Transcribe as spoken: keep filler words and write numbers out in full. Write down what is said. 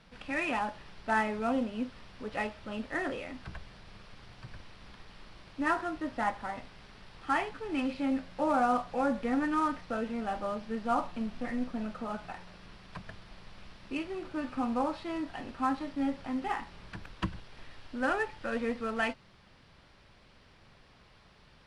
carried out by Rhodanese, which I explained earlier. Now comes the sad part. High inclination, oral, or dermal exposure levels result in certain clinical effects. These include convulsions, unconsciousness, and death. Low exposures will likely